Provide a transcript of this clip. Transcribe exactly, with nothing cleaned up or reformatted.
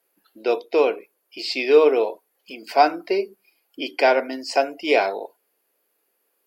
Doctor Isidoro Infante y Carmen Santiago.